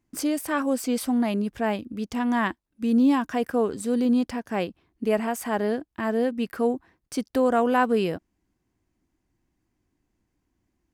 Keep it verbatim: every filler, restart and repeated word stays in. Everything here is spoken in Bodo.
से साहसि संनायनिफ्राय, बिथाङा बिनि आखाइखौ जुलिनि थाखाय देरहासारो आरो बिखौ चित्तौड़आव लाबोयो।